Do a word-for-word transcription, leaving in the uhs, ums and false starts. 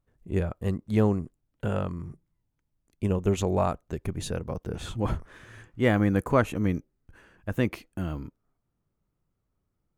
Yeah, and Yon, um, you know, there's a lot that could be said about this. Well, yeah, I mean, the question, I mean, I think um,